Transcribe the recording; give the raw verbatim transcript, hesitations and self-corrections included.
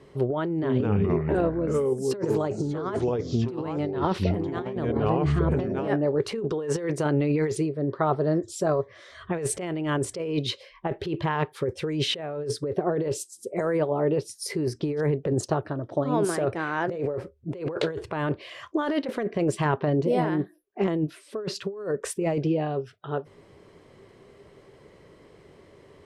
One night uh, was uh, sort of like not like doing enough, and nine eleven happened, and, and there were two blizzards on New Year's Eve in Providence. So I was standing on stage at P PAC for three shows with artists, aerial artists whose gear had been stuck on a plane. Oh my so God! They were they were earthbound. A lot of different things happened. Yeah. And, and First Works, the idea of of